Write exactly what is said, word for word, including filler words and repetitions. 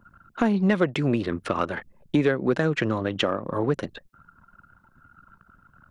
I never do meet him, Father, either without your knowledge or, or with it.